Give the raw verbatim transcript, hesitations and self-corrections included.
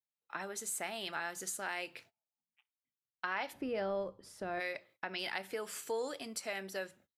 I was the same. I was just like, I feel so, I mean, I feel full in terms of